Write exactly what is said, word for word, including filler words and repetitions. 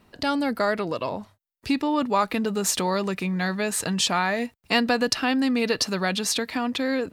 down their guard a little. People would walk into the store looking nervous and shy, and by the time they made it to the register counter,